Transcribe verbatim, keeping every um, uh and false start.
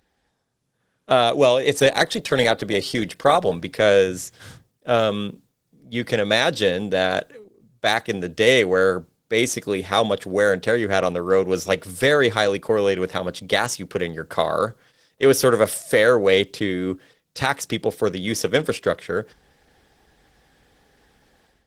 Uh, well, it's a, actually turning out to be a huge problem because um, you can imagine that back in the day where basically how much wear and tear you had on the road was like very highly correlated with how much gas you put in your car. It was sort of a fair way to tax people for the use of infrastructure.